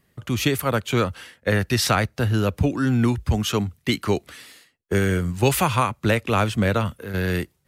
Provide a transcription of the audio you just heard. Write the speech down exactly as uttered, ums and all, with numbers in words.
Du er chefredaktør af det site, der hedder polen nu punktum d k. Øh, hvorfor har Black Lives Matter øh,